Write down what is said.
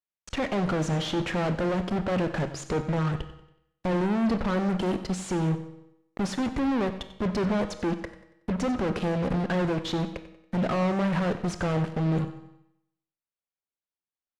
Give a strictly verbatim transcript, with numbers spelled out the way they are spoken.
Her ankles as she trod the lucky buttercups did not. I leaned upon the gate to see. The sweet thing looked, but did not speak. A dimple came in either cheek, and all my heart was gone from me.